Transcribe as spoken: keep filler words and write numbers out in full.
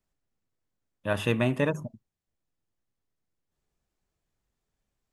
Eu achei bem interessante.